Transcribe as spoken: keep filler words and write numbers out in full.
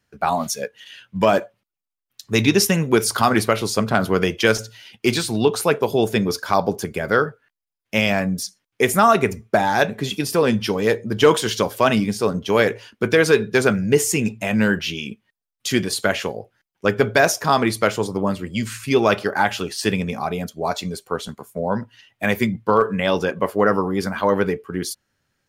balance it. But they do this thing with comedy specials sometimes where they just, it just looks like the whole thing was cobbled together. And it's not like it's bad because you can still enjoy it. The jokes are still funny. You can still enjoy it. But there's a there's a missing energy to the special. Like the best comedy specials are the ones where you feel like you're actually sitting in the audience watching this person perform. And I think Burt nailed it. But for whatever reason, however they produced